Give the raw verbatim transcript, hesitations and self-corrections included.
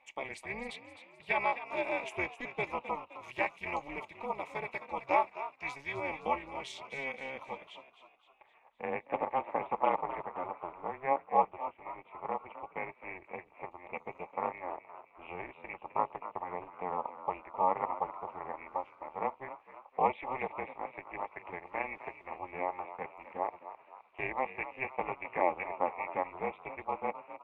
της Παλαιστίνης για να ε, στο επίπεδο των διακοινοβουλευτικών να φέρετε κοντά τις δύο εμπόλυμες ε, ε, χώρες. Ε, Καταρχάς, ευχαριστώ πάρα πολύ για τα καλά σας λόγια. Όντως, η Συνόδη της Ευρώπης που πέρυσι έζησε εβδομήντα πέντε χρόνια ζωής είναι το πρώτο και το μεγαλύτερο πολιτικό όργανο, πολιτικό οργανισμό στην Ευρώπη. Όσοι βουλευτές είμαστε εκεί, είμαστε εκλεγμένοι στα κοινοβούλια μας εθνικά και είμαστε εκεί εθελοντικά. Δεν υπάρχει καμία στο τίποτα,